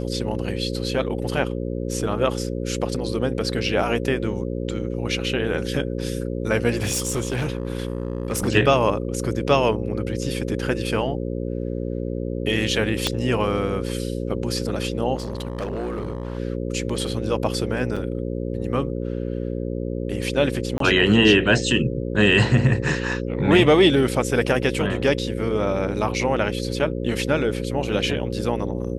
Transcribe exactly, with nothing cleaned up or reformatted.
sentiment de réussite sociale. Au contraire, c'est l'inverse. Je suis parti dans ce domaine parce que j'ai arrêté de, de rechercher la, la validation sociale. Parce qu'au Ok. départ, parce qu'au départ, mon objectif était très différent. Et j'allais finir euh, à bosser dans la finance, dans un truc pas drôle, euh, où tu bosses soixante-dix heures par semaine, euh, minimum. Et au final, effectivement, Pour j'ai gagner j'ai- basse thune. Et- Oui, Mais bah oui, le, enfin, c'est la caricature du ouais. gars qui veut euh, l'argent et la réussite sociale. Et au final, effectivement, j'ai lâché en me disant non, non,